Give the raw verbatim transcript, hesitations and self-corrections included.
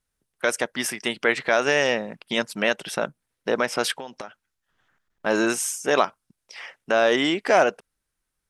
Por causa que a pista que tem aqui perto de casa é quinhentos metros, sabe? Daí é mais fácil de contar. Mas às vezes, sei lá. Daí, cara.